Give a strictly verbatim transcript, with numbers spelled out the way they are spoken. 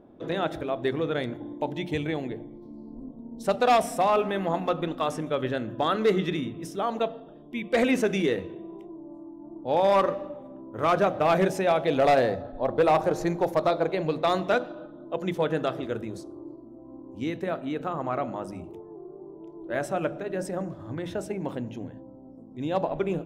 हैं आजकल, आप देख लो जरा, इन पबजी खेल रहे होंगे। सत्रह साल में मोहम्मद बिन कासिम का विजन, बानवे हिजरी, इस्लाम का पहली सदी है, और राजा दाहिर से आके लड़ा है और बिल आखिर सिंध को फतह करके मुल्तान तक अपनी फौजें दाखिल कर दी उसने। ये थे ये था हमारा माजी। तो ऐसा लगता है जैसे हम हमेशा से ही मखंचू हैं, यानी अब अपनी